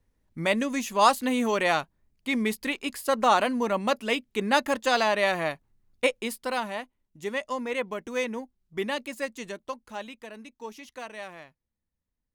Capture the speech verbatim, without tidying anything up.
ਮੈਨੂੰ ਵਿਸ਼ਵਾਸ ਨਹੀਂ ਹੋ ਰਿਹਾ ਕਿ ਮਿਸਤਰੀ ਇੱਕ ਸਧਾਰਨ ਮੁਰੰਮਤ ਲਈ ਕਿੰਨਾ ਖਰਚਾ ਲੈ ਰਿਹਾ ਹੈ! ਇਹ ਇਸ ਤਰ੍ਹਾਂ ਹੈ ਜਿਵੇਂ ਉਹ ਮੇਰੇ ਬਟੂਏ ਨੂੰ ਬਿਨਾਂ ਕਿਸੇ ਝਿਝਕ ਤੋਂ ਖਾਲੀ ਕਰਨ ਦੀ ਕੋਸ਼ਿਸ਼ ਕਰ ਰਿਹਾ ਹੈ!